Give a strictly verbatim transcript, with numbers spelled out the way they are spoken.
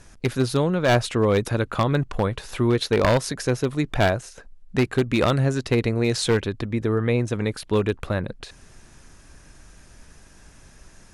If the zone of asteroids had a common point through which they all successively passed, they could be unhesitatingly asserted to be the remains of an exploded planet.